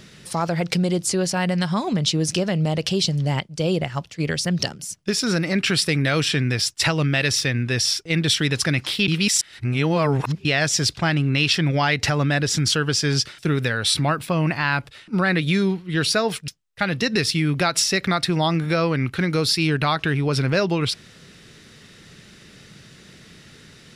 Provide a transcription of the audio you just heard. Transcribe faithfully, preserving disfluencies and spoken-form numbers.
Father had committed suicide in the home, and she was given medication that day to help treat her symptoms. This is an interesting notion, this telemedicine, this industry that's going to keep U R S is planning nationwide telemedicine services through their smartphone app. Miranda, you yourself kind of did this. You got sick not too long ago and couldn't go see your doctor. He wasn't available.